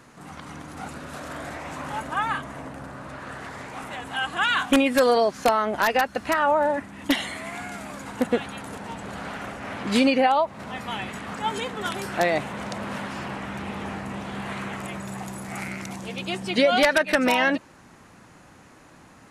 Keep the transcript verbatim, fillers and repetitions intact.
Aha! He says, aha! He needs a little song, I got the power. Do you need help? I might. No, leave him alone. Okay. If he gets too close, do you have a command?